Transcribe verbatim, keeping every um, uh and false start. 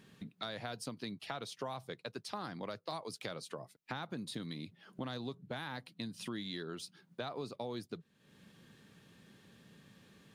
I had something catastrophic at the time, what I thought was catastrophic, happened to me. When I look back in three years, that was always the